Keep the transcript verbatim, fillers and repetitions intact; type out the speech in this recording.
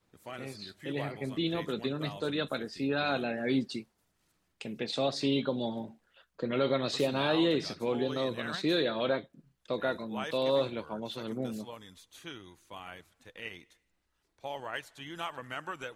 Es, él es argentino, pero tiene una historia parecida a la de Avicii, que empezó así como que no lo conocía nadie y se fue volviendo conocido y ahora toca con todos los famosos del mundo. Paul writes, "Do you not remember that